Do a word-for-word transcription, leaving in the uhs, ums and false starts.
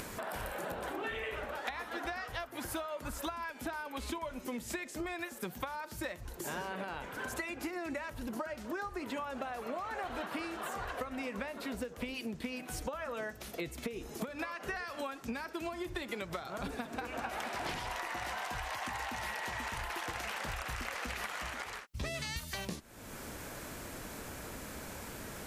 After that episode, the slime time was shortened from six minutes to five seconds. Uh-huh. Stay tuned. After the break, we'll be joined by one of the Petes from The Adventures of Pete and Pete. Spoiler, it's Pete. But not that one. Not the one you're thinking about.